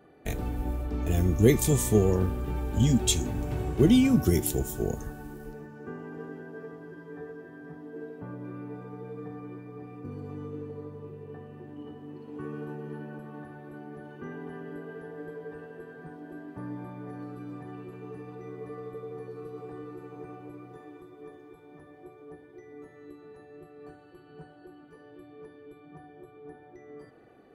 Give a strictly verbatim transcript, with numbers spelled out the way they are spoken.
And I'm grateful for YouTube. What are you grateful for?